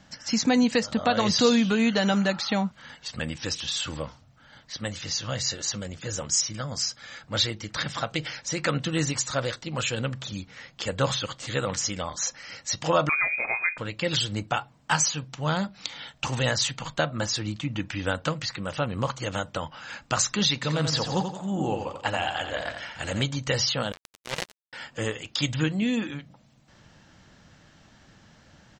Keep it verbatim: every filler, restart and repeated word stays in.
S'il se manifeste pas ah, dans le tohu-bohu d'un homme d'action. Il se manifeste souvent. Il se manifeste souvent, il se, se manifeste dans le silence. Moi, j'ai été très frappé. C'est comme tous les extravertis. Moi, je suis un homme qui, qui adore se retirer dans le silence. C'est probablement pour lesquels je n'ai pas à ce point trouvé insupportable ma solitude depuis vingt ans, puisque ma femme est morte il y a vingt ans. Parce que j'ai quand, quand même, même ce recours à la, à la, à la méditation, à la, euh, qui est devenu